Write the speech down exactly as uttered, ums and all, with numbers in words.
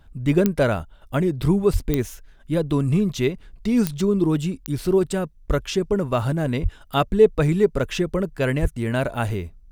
दिगंतरा आणि ध्रुव स्पेस या दोन्हींचे तीस जून रोजी इस्रोच्या प्रक्षेपण वाहनाने आपले पहिले प्रक्षेपण करण्यात येणार आहे.